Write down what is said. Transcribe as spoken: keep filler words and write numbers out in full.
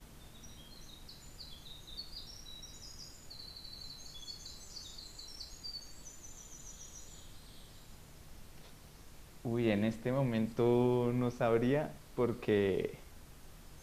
Uy, en este momento no sabría porque